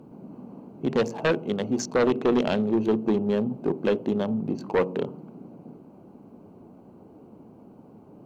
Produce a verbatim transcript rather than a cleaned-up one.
It has held in a historically unusual premium to platinum this quarter.